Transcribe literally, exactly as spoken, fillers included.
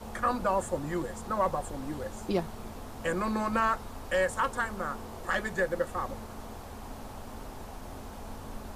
come down from U S. Now about from U S. Yeah. And no, no, now, at that time now, private jet never found.